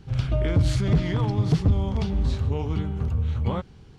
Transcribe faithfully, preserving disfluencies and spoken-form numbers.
Если я уснуть, говорю.